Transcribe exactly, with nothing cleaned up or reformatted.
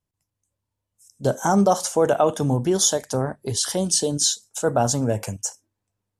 De aandacht voor de automobielsector is geenszins verbazingwekkend.